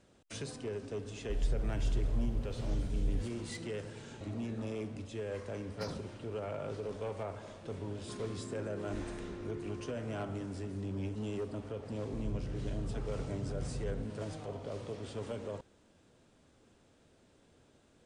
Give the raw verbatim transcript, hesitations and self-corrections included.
Wszystkie te dzisiaj czternaście gmin to są gminy wiejskie, gminy, gdzie ta infrastruktura drogowa to był swoisty element wykluczenia, między innymi niejednokrotnie uniemożliwiającego organizację transportu autobusowego.